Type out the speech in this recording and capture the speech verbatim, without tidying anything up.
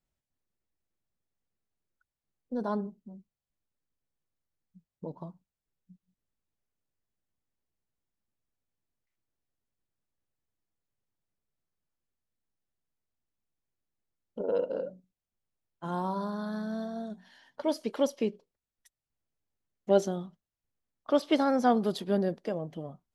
근데 난, 음, 뭐가? 으, 아, 크로스핏, 크로스핏. 맞아. 크로스핏 하는 사람도 주변에 꽤 많더라.